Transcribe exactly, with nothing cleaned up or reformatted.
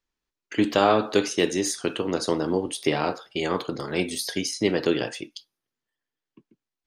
Plus tard, Doxiadis retourne à son amour du théâtre et entre dans l'industrie cinématographique.